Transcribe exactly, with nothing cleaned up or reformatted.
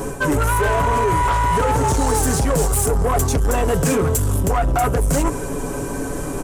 Big family, yo, the choice is yours, so what you plan to do? What other thing?